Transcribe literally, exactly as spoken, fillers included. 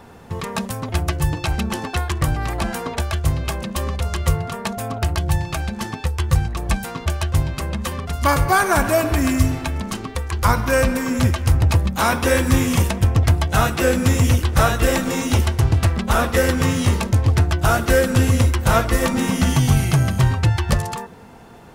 Papa Adeniyi, Adeniyi, Adeniyi, Adeniyi, Adeniyi, Adeniyi, Adeniyi, Adeniyi.